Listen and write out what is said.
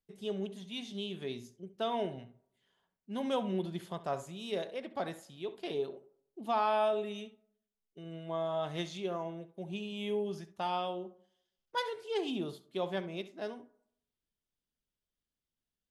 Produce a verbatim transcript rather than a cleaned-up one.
tinha muitos desníveis. Então, no meu mundo de fantasia, ele parecia o quê? Um vale, uma região com rios e tal. Mas não tinha rios, porque obviamente, né, não,